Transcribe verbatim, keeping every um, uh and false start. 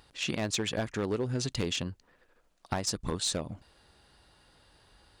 She answers after a little hesitation, "I suppose so."